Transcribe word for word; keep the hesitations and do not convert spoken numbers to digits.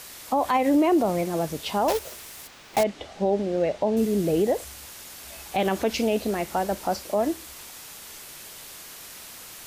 Oh, I remember when I was a child, at home we were only ladies, and unfortunately my father passed on.